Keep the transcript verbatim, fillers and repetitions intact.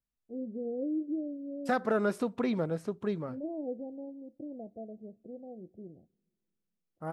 Y yo O dije, sea, pero no es tu prima, no es tu prima. no, ella no es mi prima, pero sí es prima de mi prima.